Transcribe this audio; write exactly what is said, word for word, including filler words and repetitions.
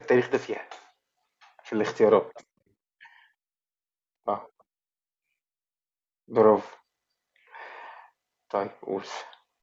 التاريخ ده فيها في الاختيارات. اه، برافو. طيب قول.